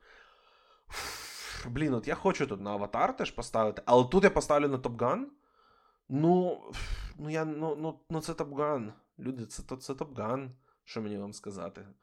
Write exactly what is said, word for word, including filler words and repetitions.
Блін, от я хочу тут на Аватар теж поставити, але тут я поставлю на Top Gun. Ну, ну, я, ну, ну, ну це Top Gun. Люди, це, це Top Gun. Що мені вам сказати?